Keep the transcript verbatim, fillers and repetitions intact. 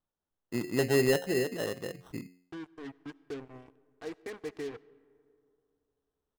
lo podría creer, la verdad, sí. Sí, sí, existen, hay gente que